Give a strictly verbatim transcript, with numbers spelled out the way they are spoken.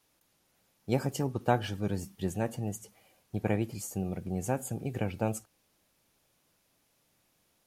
Я хотел бы также выразить признательность неправительственным организациям и гражданскому обществу.